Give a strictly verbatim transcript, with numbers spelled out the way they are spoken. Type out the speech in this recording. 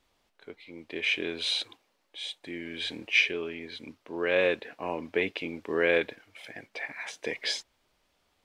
cooking dishes, stews and chilies and bread. Oh, baking bread. Fantastic.